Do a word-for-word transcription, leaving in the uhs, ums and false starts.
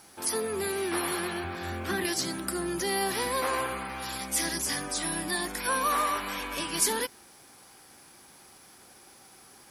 이게 저리